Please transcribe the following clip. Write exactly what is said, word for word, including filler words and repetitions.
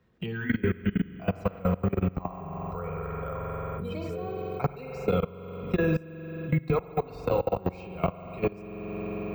Erie as like a really popular brand. You think so? I think so. Because you don't want to sell all your shit out. Because